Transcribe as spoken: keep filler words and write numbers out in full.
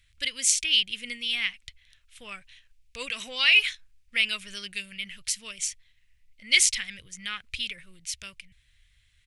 but it was stayed even in the act, for "Boat ahoy!" rang over the lagoon in Hook's voice, and this time it was not Peter who had spoken.